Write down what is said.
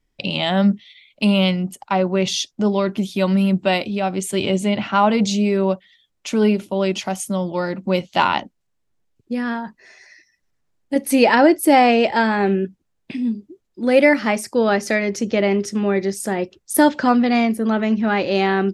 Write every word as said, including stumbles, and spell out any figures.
am, and I wish the Lord could heal me, but he obviously isn't. How did you truly fully trust in the Lord with that? Yeah. Let's see. I would say um, later high school, I started to get into more just like self-confidence and loving who I am.